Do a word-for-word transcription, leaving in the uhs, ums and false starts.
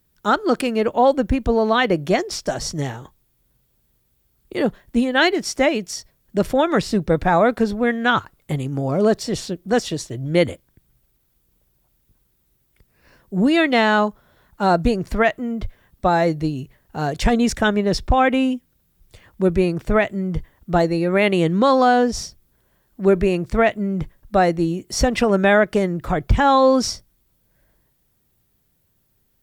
I'm looking at all the people allied against us now. You know, the United States, the former superpower, because we're not anymore. Let's just let's just admit it. We are now uh, being threatened by the uh, Chinese Communist Party. We're being threatened by the Iranian mullahs. We're being threatened by the Central American cartels.